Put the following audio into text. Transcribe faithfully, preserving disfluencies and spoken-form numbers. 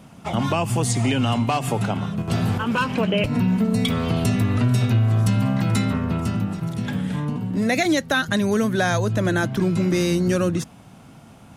Ambafo siglio na ambafo kama. Ambafo de. Naganyeta ani wolonvla otamana turungumbe nyoro di